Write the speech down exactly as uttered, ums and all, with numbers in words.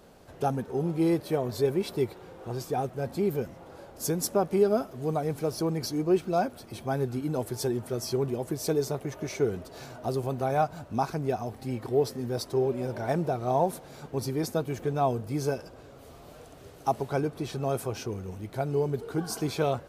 damit umgeht. Ja, und sehr wichtig, was ist die Alternative? Zinspapiere, wo nach Inflation nichts übrig bleibt. Ich meine die inoffizielle Inflation, die offizielle ist natürlich geschönt. Also von daher machen ja auch die großen Investoren ihren Reim darauf. Und sie wissen natürlich genau, diese apokalyptische Neuverschuldung, die kann nur mit künstlicher